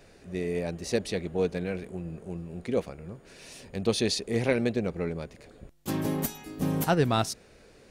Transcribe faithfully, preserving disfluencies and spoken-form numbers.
de antisepsia que puede tener un, un, un quirófano, ¿no? Entonces es realmente una problemática. Además,